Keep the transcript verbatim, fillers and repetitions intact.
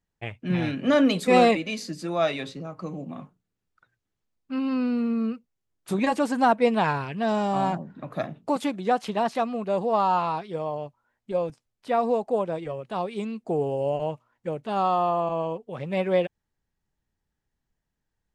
哎，嗯，那你除了比利时之外，有其他客户吗？嗯，主要就是那边啦。那哦，OK，过去比较其他项目的话，有有交货过的，有到英国，有到委内瑞拉。